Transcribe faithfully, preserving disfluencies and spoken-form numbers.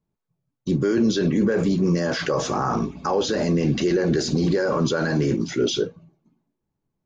Die Böden sind überwiegend nährstoffarm, außer in den Tälern des Niger und seiner Nebenflüsse.